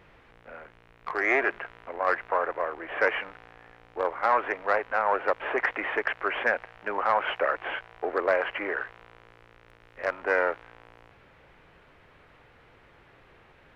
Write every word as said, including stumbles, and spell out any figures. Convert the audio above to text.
uh, created a large part of our recession. Well, housing right now is up sixty-six percent, new house starts over last year. And uh,